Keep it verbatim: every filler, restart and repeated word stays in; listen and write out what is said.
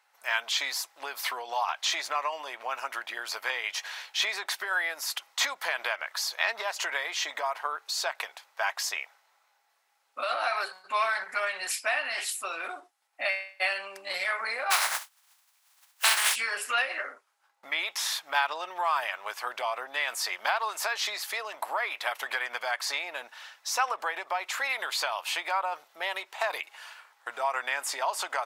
And she's lived through a lot. She's not only one hundred years of age, she's experienced two pandemics. And yesterday, she got her second vaccine. Well, I was born during the Spanish flu, and here we are, years later. Meet Madeline Ryan with her daughter Nancy. Madeline says she's feeling great after getting the vaccine and celebrated by treating herself. She got a mani-pedi. Her daughter Nancy also got